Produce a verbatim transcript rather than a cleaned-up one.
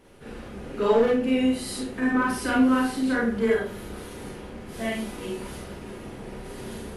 Golden Goose, and my sunglasses are diff. Thank you.